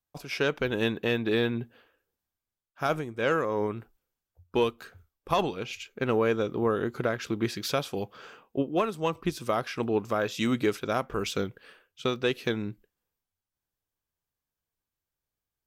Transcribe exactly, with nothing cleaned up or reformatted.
authorship and, and, and in having their own book published in a way that where it could actually be successful, what is one piece of actionable advice you would give to that person so that they can